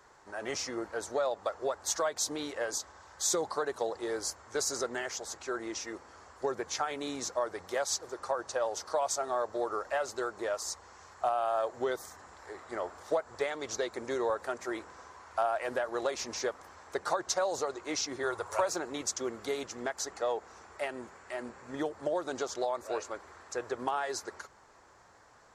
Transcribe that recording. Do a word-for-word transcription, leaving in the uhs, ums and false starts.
an issue as well, but what strikes me as so critical is this is a national security issue where the Chinese are the guests of the cartels crossing our border as their guests uh, with, you know, what damage they can do to our country uh, and that relationship. The cartels are the issue here. The president needs to engage Mexico and, and more than just law enforcement to demise the